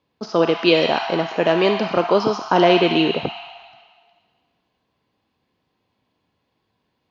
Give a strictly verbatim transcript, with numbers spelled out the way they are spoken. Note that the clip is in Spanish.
sobre piedra, en afloramientos rocosos al aire libre.